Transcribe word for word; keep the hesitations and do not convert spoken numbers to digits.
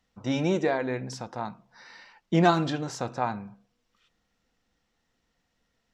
dini değerlerini satan, inancını satan,